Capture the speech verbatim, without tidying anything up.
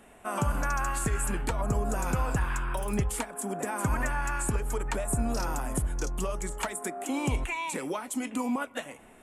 Chasing the dog, no lie. On the trap to a die. Slave for the best in life. The plug is Christ the King. Just watch me do my thing.